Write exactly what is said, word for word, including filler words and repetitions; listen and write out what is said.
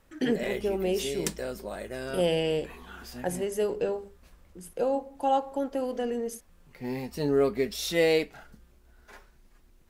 Porque eu mexo. Deus light up. É, às vezes eu, eu, eu coloco conteúdo ali nesse. Okay, it's in real good shape.